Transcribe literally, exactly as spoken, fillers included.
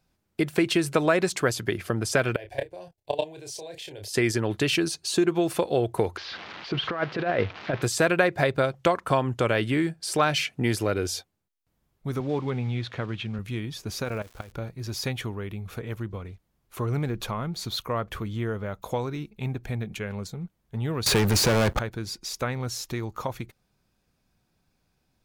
It features the latest recipe from the Saturday paper, along with a selection of seasonal dishes suitable for all cooks. Subscribe today at the saturday paper dot com dot a u slash newsletters. With award-winning news coverage and reviews, the Saturday paper is essential reading for everybody. For a limited time, subscribe to a year of our quality, independent journalism, and you'll receive the Saturday paper's stainless steel coffee